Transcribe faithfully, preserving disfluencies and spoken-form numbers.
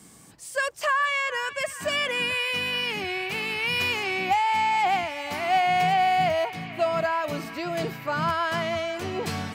So tired of the city, yeah. Thought I was doing fine.